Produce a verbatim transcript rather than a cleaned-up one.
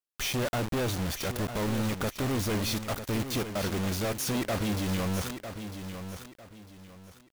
общая обязанность, от выполнения которой зависит авторитет Организации Объединенных